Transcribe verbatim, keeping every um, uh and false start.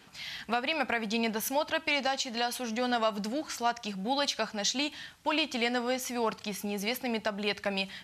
Во время проведения досмотра передачи для осужденного в двух сладких булочках нашли полиэтиленовые свертки с неизвестными таблетками.